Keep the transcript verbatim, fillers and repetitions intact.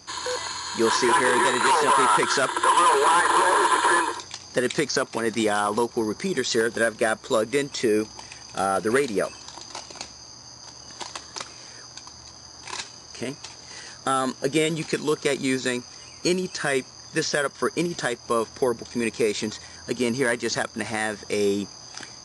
You'll see here that it just simply picks up, that it picks up one of the uh, local repeaters here that I've got plugged into uh, the radio. Okay. Um, again, you could look at using any type, this setup for any type of portable communications. Again, here I just happen to have a